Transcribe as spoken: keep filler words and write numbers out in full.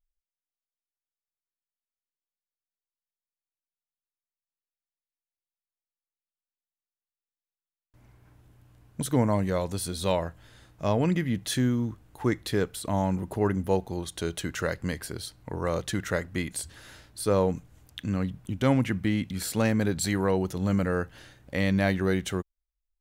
What's going on, y'all? This is Czar. Uh, I want to give you two quick tips on recording vocals to two-track mixes or uh, two-track beats. So, you know, you're done with your beat, you slam it at zero with the limiter, and now you're ready to